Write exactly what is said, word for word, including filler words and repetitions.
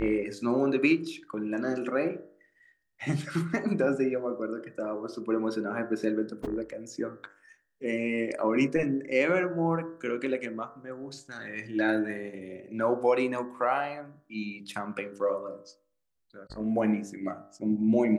eh, Snow on the Beach con Lana del Rey. Entonces yo me acuerdo que estábamos súper emocionados, especialmente por la canción. Eh, ahorita en Evermore creo que la que más me gusta es la de Nobody No Crime y Champagne for Others. O sea, son buenísimas, son muy